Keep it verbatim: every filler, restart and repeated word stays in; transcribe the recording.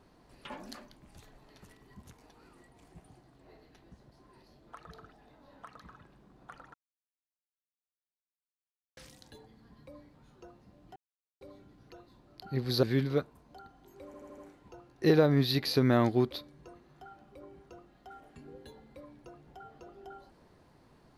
Et vous avez vulve. Et la musique se met en route.